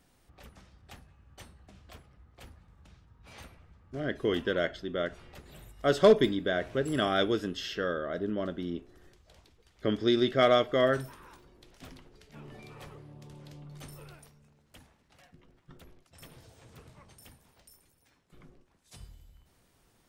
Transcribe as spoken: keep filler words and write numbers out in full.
Alright, cool. He did actually back. I was hoping he backed, but, you know, I wasn't sure. I didn't want to be completely caught off guard.